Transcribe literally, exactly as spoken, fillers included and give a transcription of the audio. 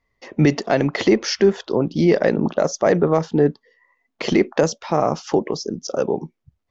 Mit einem Klebestift und je einem Glas Wein bewaffnet, klebt das Paar Fotos ins Album.